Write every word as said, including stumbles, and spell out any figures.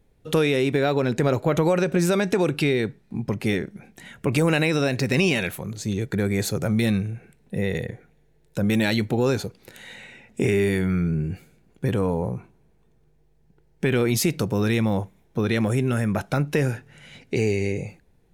Estoy ahí pegado con el tema de los cuatro acordes precisamente porque, porque, porque es una anécdota entretenida en el fondo. Sí, yo creo que eso también, eh, también hay un poco de eso. Eh, pero, pero insisto, podríamos, podríamos irnos en bastantes... Eh,